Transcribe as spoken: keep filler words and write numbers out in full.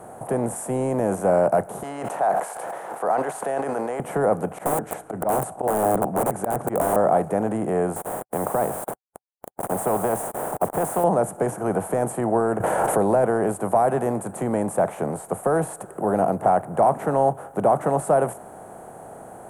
often seen as a, a key text for understanding the nature of the church, the gospel, and what exactly our identity is in Christ. And so this epistle, that's basically the fancy word for letter, is divided into two main sections. The first, we're going to unpack doctrinal, the doctrinal side of